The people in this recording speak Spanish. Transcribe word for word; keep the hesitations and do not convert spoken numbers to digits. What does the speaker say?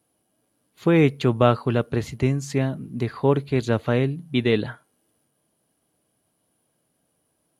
Fue hecho bajo la presidencia de Jorge Rafael Videla.